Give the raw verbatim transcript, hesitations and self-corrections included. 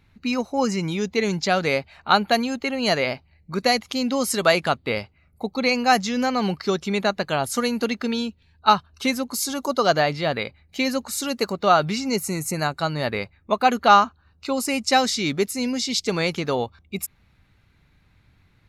ピーオー 法人に言うてるんちゃうで、あんたに言うてるんやで。具体的にどうすればいいかって。国連がじゅうなな目標を決めたったから、それに取り組み、あ、継続することが大事やで。継続するってことはビジネスにせなあかんのやで。わかるか？強制ちゃうし、別に無視してもええけど、いつ